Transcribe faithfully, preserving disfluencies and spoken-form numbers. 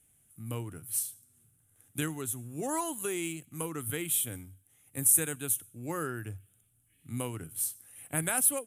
motives. There was worldly motivation instead of just word motives. And that's what